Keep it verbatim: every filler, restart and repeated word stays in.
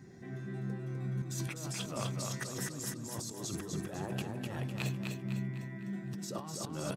Muscles of your back and neck. Asana.